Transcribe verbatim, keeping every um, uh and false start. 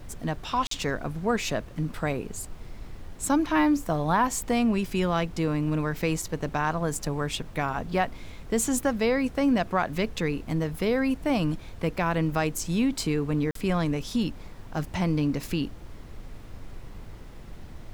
in a posture of worship and praise. Sometimes the last thing we feel like doing when we're faced with a battle is to worship God. Yet, this is the very thing that brought victory and the very thing that God invites you to when you're feeling the heat of pending defeat.